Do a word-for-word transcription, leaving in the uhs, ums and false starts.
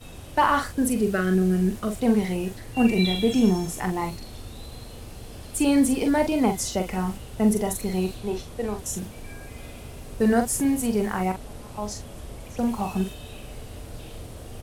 Beachten Sie die Warnungen auf dem Gerät und in der Bedienungsanleitung. Ziehen Sie immer den Netzstecker, wenn Sie das Gerät nicht benutzen. Benutzen Sie den Eierkocher zum Kochen.